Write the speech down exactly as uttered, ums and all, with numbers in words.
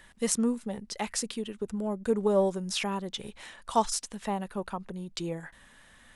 This movement, executed with more goodwill than strategy, cost the Fanaco Company dear.